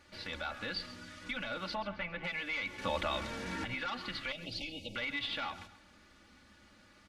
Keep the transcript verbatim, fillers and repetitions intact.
See about this. You know, the sort of thing that Henry the Eighth thought of. And he's asked his friend to see that the blade is sharp.